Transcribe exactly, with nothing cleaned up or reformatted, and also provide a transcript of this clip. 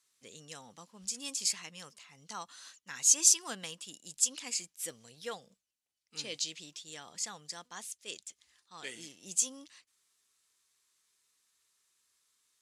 的应用，包括我们今天其实还没有谈到哪些新闻媒体已经开始怎么用 ChatGPT 哦，嗯、像我们知道 BuzzFeed 哦，已已经